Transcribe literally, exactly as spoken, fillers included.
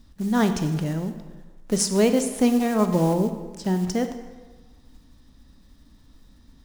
The nightingale, the sweetest singer of all, chanted,